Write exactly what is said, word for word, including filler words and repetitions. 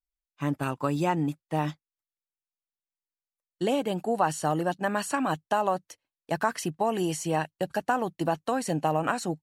Häntä alkoi jännittää. Lehden kuvassa olivat nämä samat talot ja kaksi poliisia, jotka taluttivat toisen talon asukkaat